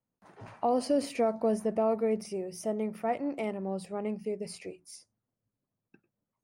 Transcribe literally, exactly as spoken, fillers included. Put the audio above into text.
Also struck was the Belgrade Zoo, sending frightened animals running through the streets.